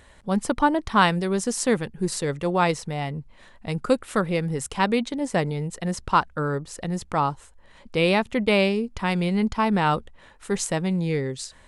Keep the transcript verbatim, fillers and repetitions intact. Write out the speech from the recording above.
Once upon a time there was a servant who served a wise man, and cooked for him his cabbage and his onions and his pot herbs and his broth, day after day, time in and time out, for seven years.